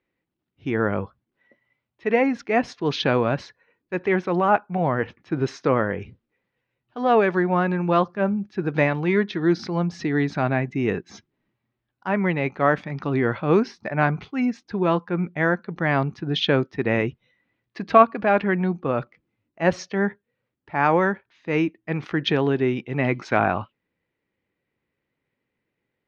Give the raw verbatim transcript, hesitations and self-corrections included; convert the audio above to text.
hero. Today's guest will show us that there's a lot more to the story. Hello, everyone, and welcome to the Van Leer Jerusalem series on ideas. I'm Renee Garfinkel, your host, and I'm pleased to welcome Erica Brown to the show today to talk about her new book, Esther, Power, Fate, and Fragility in Exile.